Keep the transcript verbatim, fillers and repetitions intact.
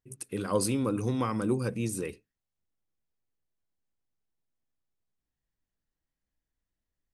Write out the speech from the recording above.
العظيمة اللي هم عملوها دي ازاي؟